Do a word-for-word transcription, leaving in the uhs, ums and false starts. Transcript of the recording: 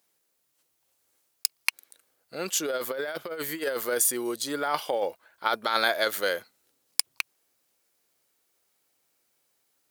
Ŋutsu evelia ƒe vi eve si wòdzi la xɔ agbalẽ eve.